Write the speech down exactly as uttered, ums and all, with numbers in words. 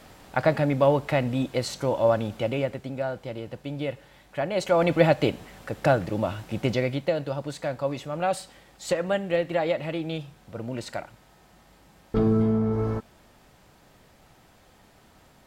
akan kami bawakan di Astro Awani. Tiada yang tertinggal, tiada yang terpinggir. Kerana Astro Awani prihatin, kekal di rumah. Kita jaga kita untuk hapuskan COVID sembilan belas. Segmen Realiti Rakyat hari ini bermula sekarang.